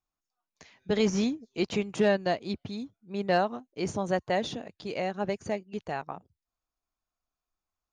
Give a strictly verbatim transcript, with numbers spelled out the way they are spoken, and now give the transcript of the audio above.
Breezy est une jeune hippie mineure et sans attache qui erre avec sa guitare.